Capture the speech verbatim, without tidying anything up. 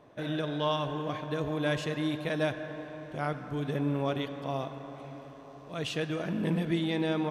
إلا الله وحده لا شريك له تعبداً ورقاً، وأشهد أن نبينا